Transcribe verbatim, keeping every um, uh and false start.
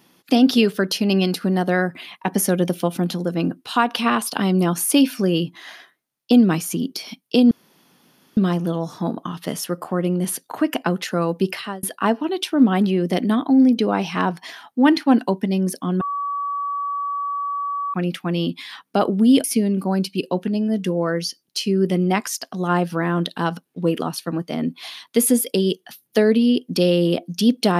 Thank you for tuning into another episode of the Full Frontal Living podcast. I am now safely in my seat, in my little home office, recording this quick outro because I wanted to remind you that not only do I have one-to-one openings on my twenty twenty, but we are soon going to be opening the doors to the next live round of Weight Loss from Within. This is a thirty-day deep dive